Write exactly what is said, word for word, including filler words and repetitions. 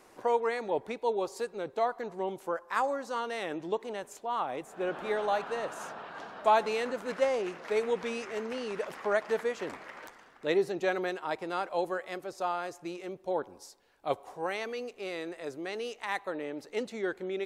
program where people will sit in a darkened room for hours on end looking at slides that appear like this. By the end of the day, they will be in need of corrective vision. Ladies and gentlemen, I cannot overemphasize the importance of cramming in as many acronyms into your communication